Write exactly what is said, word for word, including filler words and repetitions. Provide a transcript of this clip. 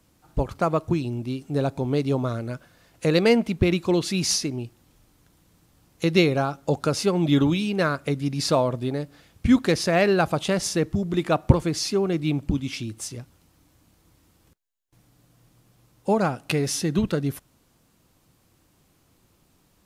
Portava quindi, nella commedia umana, elementi pericolosissimi ed era occasione di ruina e di disordine più che se ella facesse pubblica professione di impudicizia. Ora che è seduta di